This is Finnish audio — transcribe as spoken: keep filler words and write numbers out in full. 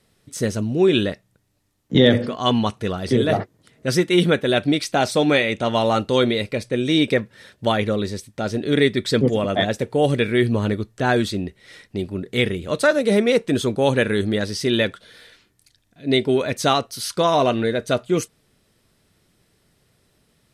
itseensä muille yep. ammattilaisille. Kyllä. Ja sitten ihmetellään, että miksi tämä some ei tavallaan toimi ehkä sitten liikevaihdollisesti tai sen yrityksen puolelta, ja sitten kohderyhmä on niin kuin täysin niin kuin eri. Oletko sä jotenkin hei, miettinyt sun kohderyhmiä siis silleen, niin kuin, että sä oot skaalannut niitä, että sä oot just